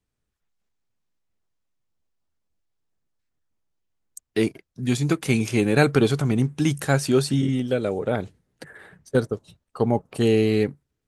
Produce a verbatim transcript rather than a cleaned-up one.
Eh, yo siento que en general, pero eso también implica sí o sí la laboral, ¿cierto? Como que